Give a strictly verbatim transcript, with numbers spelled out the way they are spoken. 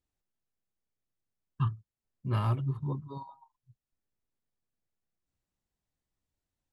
あ、なるほど。